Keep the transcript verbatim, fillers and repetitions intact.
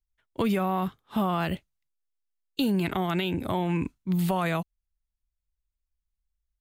Och jag har ingen aning om vad jag